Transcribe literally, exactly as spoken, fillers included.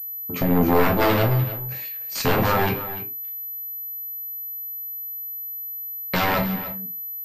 último jogo, né? Sendo